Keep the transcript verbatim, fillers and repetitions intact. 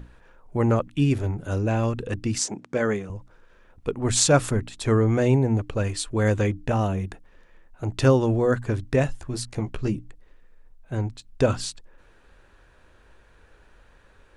were not even allowed a decent burial, but were suffered to remain in the place where they died until the work of death was complete, and dust